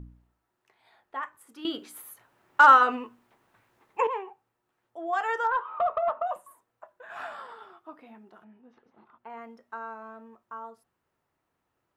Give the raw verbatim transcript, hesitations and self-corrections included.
That's dies. Um, what are those? Okay, I'm done. This is enough. And, um, I'll...